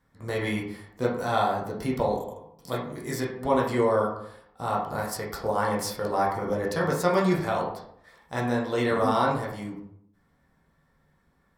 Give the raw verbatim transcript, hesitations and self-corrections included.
maybe the uh, the people, like, is it one of your, uh, I say clients for lack of a better term, but someone you've helped, and then later on, have you